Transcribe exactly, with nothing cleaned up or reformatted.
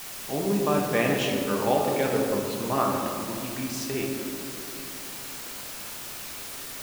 Only by banishing her altogether from his mind will he be safe.